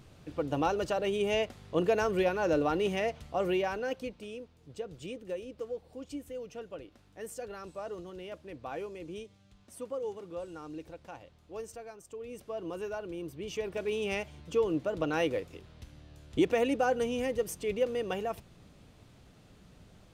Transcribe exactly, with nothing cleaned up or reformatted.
पर धमाल मचा रही है। उनका नाम रियाना ललवानी है और रियाना की टीम जब जीत गई तो वो खुशी से उछल पड़ी। इंस्टाग्राम पर उन्होंने अपने बायो में भी सुपर ओवर गर्ल नाम लिख रखा है। वो इंस्टाग्राम स्टोरीज पर मजेदार मीम्स भी शेयर कर रही हैं जो उन पर बनाए गए थे। ये पहली बार नहीं है जब स्टेडियम में महिला